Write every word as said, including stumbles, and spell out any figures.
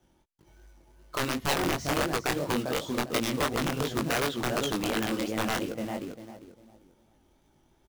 Comenzaron así a tocar juntos, obteniendo buenos resultados cuando subían al escenario.